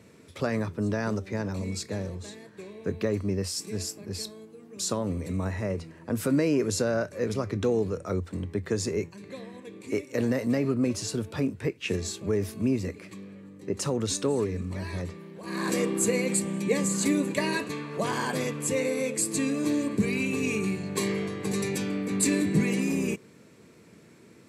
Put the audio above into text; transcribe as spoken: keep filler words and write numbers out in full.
playing up and down the piano on the scales that gave me this this this song in my head. And for me, it was a it was like a door that opened, because it it enabled me to sort of paint pictures with music. It told a story in my head. What it takes, yes, you've got what it takes to breathe.